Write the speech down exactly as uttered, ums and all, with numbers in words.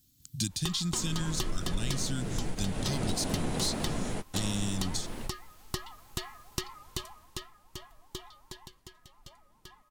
detention centers are nicer than public schools. And